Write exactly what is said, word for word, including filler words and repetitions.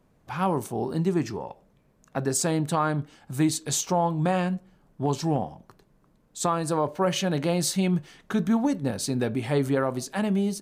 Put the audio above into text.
powerful individual. At the same time, this strong man was wronged. Signs of oppression against him could be witnessed in the behavior of his enemies